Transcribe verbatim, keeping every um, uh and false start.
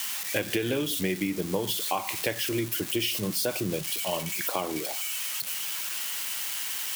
Evdelos may be the most architecturally traditional settlement on Ikaria.